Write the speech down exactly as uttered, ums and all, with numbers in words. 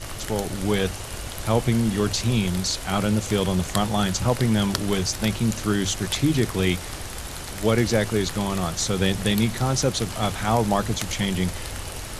with helping your teams out in the field on the front lines, helping them with thinking through strategically what exactly is going on. So they, they need concepts of, of how markets are changing.